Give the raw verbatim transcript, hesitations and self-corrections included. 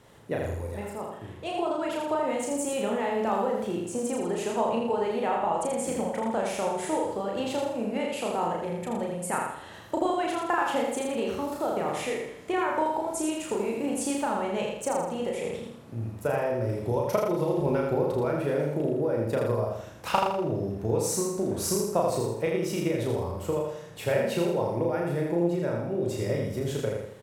亚洲国家。没错，英国的卫生官员星期一仍然遇到问题。星期五的时候，英国的医疗保健系统中的手术和医生预约受到了严重的影响。不过，卫生大臣杰米里·亨特表示，第二波攻击处于预期范围内较低的水平。嗯，在美国，川普总统的国土安全顾问叫做汤姆·博斯布斯告诉 A B C 电视网说，全球网络安全攻击呢，目前已经是被